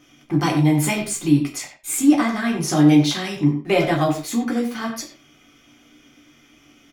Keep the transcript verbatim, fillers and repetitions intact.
bei Ihnen selbst liegt. Sie allein sollen entscheiden, wer darauf Zugriff hat